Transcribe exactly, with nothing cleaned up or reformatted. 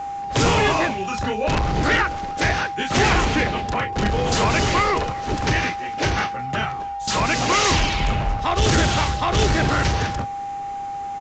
Will this go on? This is the fight we've all Sonic Boom! Anything can happen now. Sonic Boom! Hadouken! Hadouken!